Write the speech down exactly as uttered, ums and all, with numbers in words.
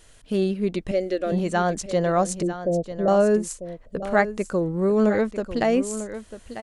He who depended on his aunt's generosity for clothes, the practical ruler of the place,